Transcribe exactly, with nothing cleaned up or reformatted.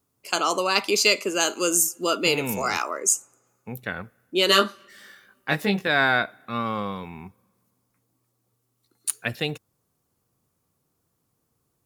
cut all the wacky shit because that was what made mm. it four hours. Okay. You know? I think that, um, I think